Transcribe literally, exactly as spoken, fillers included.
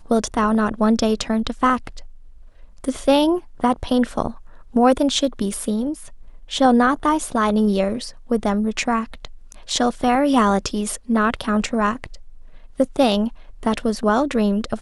wilt thou not one day turn to fact? The thing that painful, more than should be seems, shall not thy sliding years with them retract? Shall fair realities not counteract the thing that was well dreamed of